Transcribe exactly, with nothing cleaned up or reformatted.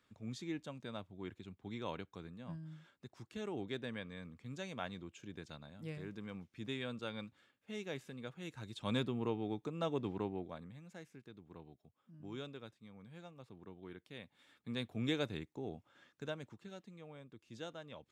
공식 일정 때나 보고 이렇게 좀 보기가 어렵거든요. 음. 근데 국회로 오게 되면은 굉장히 많이 노출이 되잖아요. 예. 예를 들면 뭐 비대위원장은 회의가 있으니까 회의 가기 전에도 물어보고 끝나고도 물어보고 아니면 행사 있을 때도 물어보고 음. 뭐 의원들 같은 경우는 회관 가서 물어보고 이렇게 굉장히 공개가 돼 있고 그다음에 국회 같은 경우에는 또 기자단이 없,